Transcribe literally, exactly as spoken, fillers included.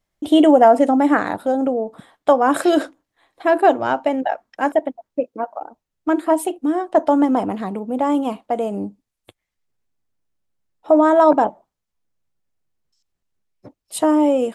ที่ดูแล้วสิต้องไปหาเครื่องดูแต่ว่าคือถ้าเกิดว่าเป็นแบบน่าจะเป็นคลาสสิกมากกว่ามันคลาสสิกมากแต่ตอนใหม่ๆมันหาดูไม่ได้ไงประเด็นเพราะว่าเราแบบใช่